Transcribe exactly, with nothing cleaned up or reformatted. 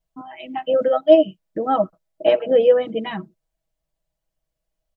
Ờ, em đang yêu đương ấy, đúng không? Em với người yêu em thế nào?